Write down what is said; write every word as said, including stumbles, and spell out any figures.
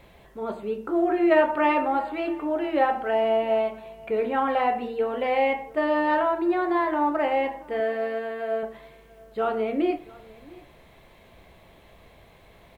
M'en suis couru après, m'en suis couru après, cueillant la violette, allant mis en à l'ombrette. J'en ai mis